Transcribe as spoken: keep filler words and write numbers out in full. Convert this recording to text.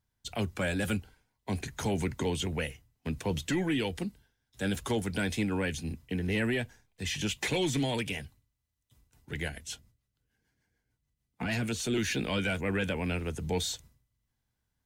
out by eleven until COVID goes away. When pubs do reopen, then if COVID nineteen arrives in, in an area, they should just close them all again. Regards. I have a solution. Oh, that I read that one out about the bus.